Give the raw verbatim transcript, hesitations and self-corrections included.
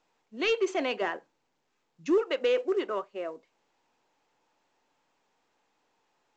leydi Sénégal julɓe ɓe ɓuri ɗo heewde